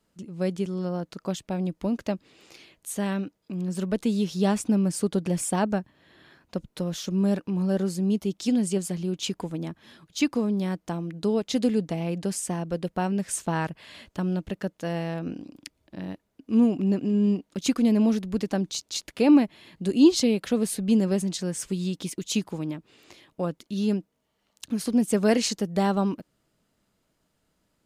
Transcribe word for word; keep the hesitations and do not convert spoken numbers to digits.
виділила також певні пункти. Це зробити їх ясними суто для себе, тобто, щоб ми могли розуміти, які в нас є взагалі очікування. Очікування там до, чи до людей, до себе, до певних сфер. Там, наприклад, е, е, ну, не, очікування не можуть бути там чіткими до інших, якщо ви собі не визначили свої якісь очікування. От, і наступне – це вирішити, де вам